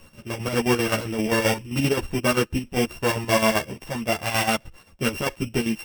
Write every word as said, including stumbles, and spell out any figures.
no matter where they're at in the world, meet up with other people from uh, from the app. There's up-to-date